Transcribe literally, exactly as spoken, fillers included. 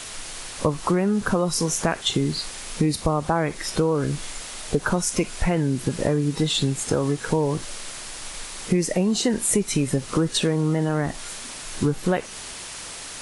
Of grim colossal statues, whose barbaric story the caustic pens of erudition still record, whose ancient cities of glittering minarets reflect